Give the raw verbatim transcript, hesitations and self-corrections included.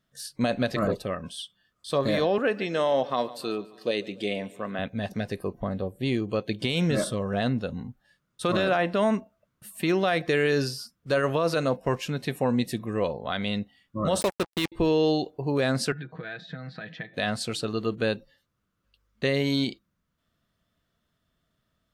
mathematical right. terms. So we yeah. already know how to play the game from a mathematical point of view, but the game is yeah. so random, so right. that I don't feel like there is there was an opportunity for me to grow. I mean, right. most of the people who answered the questions, I checked the answers a little bit, they